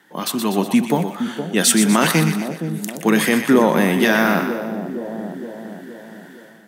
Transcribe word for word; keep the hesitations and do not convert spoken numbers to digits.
a su logotipo y a su imagen. Por ejemplo, eh, ya